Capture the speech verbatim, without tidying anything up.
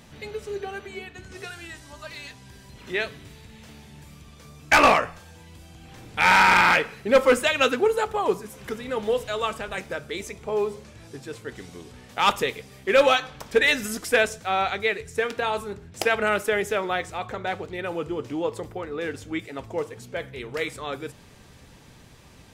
I think this is gonna be it. This is gonna be it. Once again. Yep. L R. Ah, you know, for a second I was like, what is that pose? It's because, you know, most L Rs have like that basic pose. It's just freaking boo. I'll take it. You know what? Today is a success. Uh, again, seven thousand seven hundred seventy-seven likes. I'll come back with Nina. We'll do a duel at some point later this week. And of course, expect a race and all of this.